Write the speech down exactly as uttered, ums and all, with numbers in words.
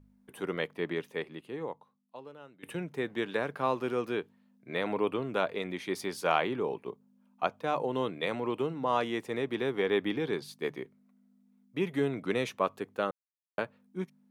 Götürmekte bir tehlike yok. Alınan bütün tedbirler kaldırıldı. Nemrud'un da endişesi zail oldu. Hatta onu Nemrud'un mahiyetine bile verebiliriz dedi. Bir gün güneş battıktan sonra üç